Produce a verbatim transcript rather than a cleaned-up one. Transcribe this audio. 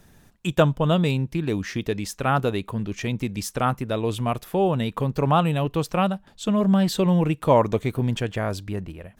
I tamponamenti, le uscite di strada dei conducenti distratti dallo smartphone e i contromano in autostrada sono ormai solo un ricordo che comincia già a sbiadire.